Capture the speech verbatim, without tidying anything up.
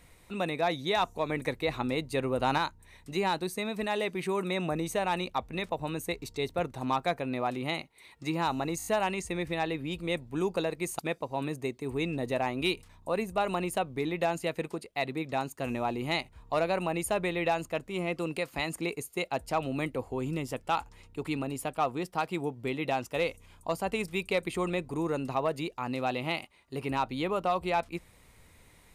बनेगा ये आप कमेंट करके हमें जरूर बताना। जी हाँ, तो सेमीफिनाल एपिसोड में मनीषा रानी अपने परफॉर्मेंस से स्टेज पर धमाका करने वाली हैं। जी हाँ, मनीषा रानी सेमीफिनाल वीक में ब्लू कलर की में परफॉर्मेंस देते हुए नजर आएंगी और इस बार मनीषा बेली डांस या फिर कुछ एरोबिक डांस करने वाली हैं। और अगर मनीषा बेली डांस करती हैं तो उनके फैंस के लिए इससे अच्छा मोमेंट हो ही नहीं सकता, क्योंकि मनीषा का विश था कि वो बेली डांस करे। और साथ ही इस वीक के एपिसोड में गुरु रंधावा जी आने वाले हैं। लेकिन आप ये बताओ कि आप इस